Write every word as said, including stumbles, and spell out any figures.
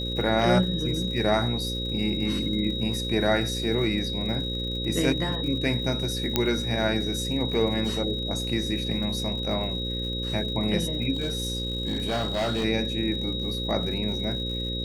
para uhum. inspirar-nos e, e, e inspirar esse heroísmo, né? E se Verdade. a gente não tem tantas figuras reais assim, ou pelo menos as que existem não são tão reconhecidas, é. já vale aí a de, do, dos quadrinhos, né?